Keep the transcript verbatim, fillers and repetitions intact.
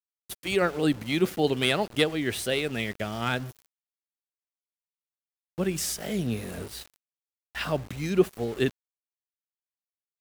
His feet aren't really beautiful to me. I don't get what you're saying there, God. What he's saying is how beautiful it